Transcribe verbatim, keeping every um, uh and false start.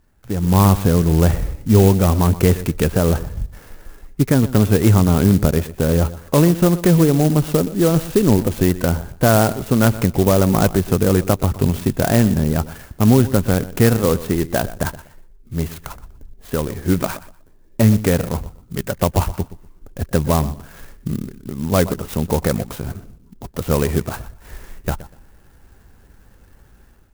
vielä maaseudulle joogaamaan keskikesällä ikään kuin tämmöiseen ihanaan ympäristöön. Ja olin saanut kehuja muun muassa Joonas sinulta siitä. Tää sun äsken kuvailema episodi oli tapahtunut sitä ennen ja mä muistan, että sä kerroit siitä, että Miska, se oli hyvä. En kerro, mitä tapahtui, etten vaan vaikuta sun kokemukseen, mutta se oli hyvä. Ja